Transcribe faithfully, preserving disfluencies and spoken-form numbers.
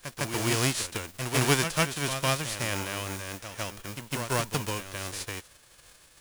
at the wheel he stood, and with a touch of his father's hand now and then to help him, he brought the boat down safe.